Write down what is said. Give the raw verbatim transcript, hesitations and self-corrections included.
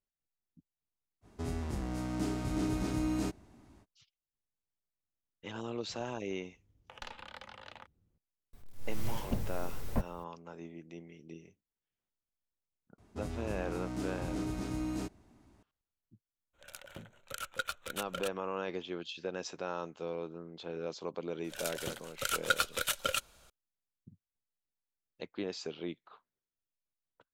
Eh, ma non lo sai, è morta la nonna di, di, di, di- Davvero, davvero. Vabbè, ma non è che ci, ci tenesse tanto, cioè, era solo per l'eredità che la conosceva. Cioè. E quindi essere ricco.